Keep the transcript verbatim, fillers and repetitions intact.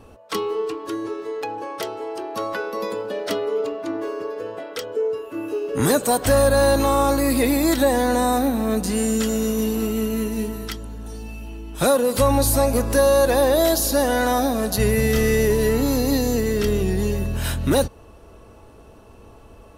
मैं तो तेरे नाल ही रहना जी, हर गम संग तेरे सहना जी। मैं